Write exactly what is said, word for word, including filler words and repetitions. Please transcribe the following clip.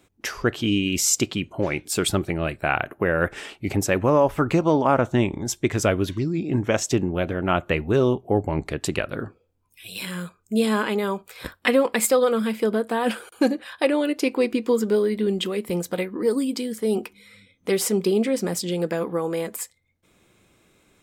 tricky, sticky points or something like that, where you can say, well, I'll forgive a lot of things because I was really invested in whether or not they will or won't get together. Yeah. Yeah, I know. I don't, I still don't know how I feel about that. I don't want to take away people's ability to enjoy things, but I really do think there's some dangerous messaging about romance